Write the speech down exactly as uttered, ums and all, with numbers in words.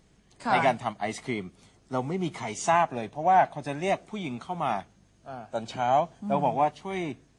ในการทำไอศครีมเราไม่มีใครทราบเลยเพราะว่าเขาจะเรียกผู้หญิงเข้ามาตอนเช้าเราบอกว่าช่วย